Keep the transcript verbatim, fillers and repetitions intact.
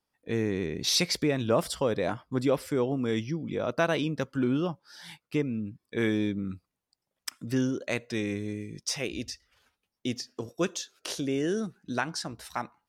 øh, Shakespeare in Love, tror jeg det er, hvor de opfører Romeo og Julie, og der er der en, der bløder gennem øh, ved at øh, tage et, et rødt klæde langsomt frem,